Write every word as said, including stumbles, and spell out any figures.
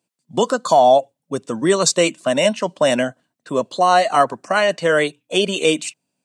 Book a call with the Real Estate Financial Planner to apply our proprietary A D H